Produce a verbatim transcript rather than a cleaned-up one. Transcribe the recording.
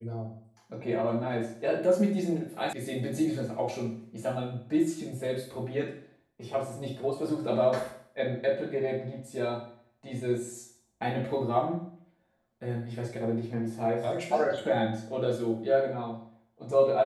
Genau. Okay, aber nice. Ja, das mit diesen gesehen, beziehungsweise auch schon, ich sag mal, ein bisschen selbst probiert. Ich habe es nicht groß versucht, aber auf ähm, Apple-Geräten gibt es ja dieses eine Programm, ähm, ich weiß gerade nicht mehr, wie es heißt. GarageBand oder so, ja genau. Und dort